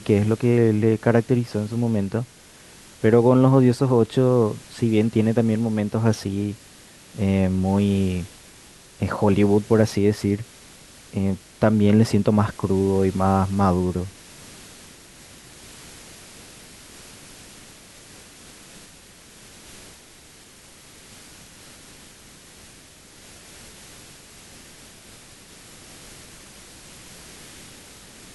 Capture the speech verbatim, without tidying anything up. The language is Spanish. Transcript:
que es lo que le caracterizó en su momento. Pero con Los Odiosos ocho, si bien tiene también momentos así eh, muy eh, Hollywood, por así decir, eh, también le siento más crudo y más maduro.